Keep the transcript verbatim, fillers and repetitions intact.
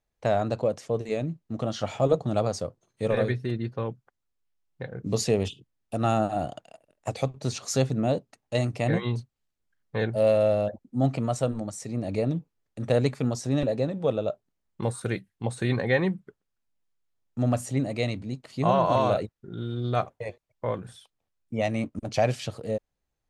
انت عندك وقت فاضي يعني ممكن اشرحها لك ونلعبها سوا، ايه رأيك؟ لعبة ايه دي؟ طب يعني. بص يا باشا، انا هتحط شخصية في دماغك ايا كانت. جميل. حلو. آه ممكن مثلا ممثلين اجانب. انت ليك في الممثلين الاجانب ولا لا؟ مصري مصريين أجانب. ممثلين اجانب ليك فيهم اه ولا اه إيه؟ لا خالص. يعني مش عارف شخ...